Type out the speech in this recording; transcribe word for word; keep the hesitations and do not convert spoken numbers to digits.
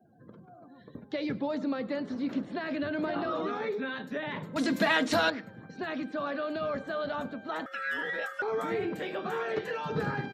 Get your boys in my den so you can snag it under my no, nose. No, it's not that. With the bad tongue, snag it so I don't know or sell it off to flat. All right, think about it, it's all bad.